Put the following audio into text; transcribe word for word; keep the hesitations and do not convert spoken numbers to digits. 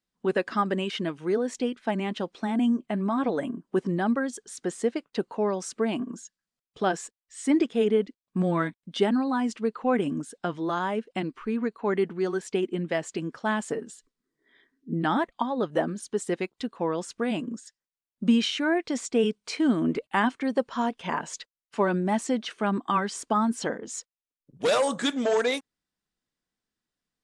With a combination of real estate financial planning and modeling with numbers specific to Coral Springs, plus syndicated, more generalized recordings of live and pre-recorded real estate investing classes, not all of them specific to Coral Springs. Be sure to stay tuned after the podcast for a message from our sponsors. Well, good morning.